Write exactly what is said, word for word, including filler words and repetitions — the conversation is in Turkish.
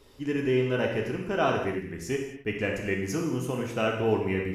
bilgileri yayınlanarak yatırım kararı verilmesi, beklentilerinizin uygun sonuçlar doğurmayabilir.